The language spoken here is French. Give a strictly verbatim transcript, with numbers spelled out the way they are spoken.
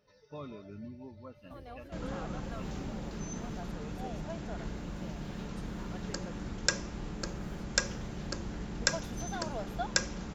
Paul, le nouveau voisin. On est au feu. 오빠 주차장으로 왔어?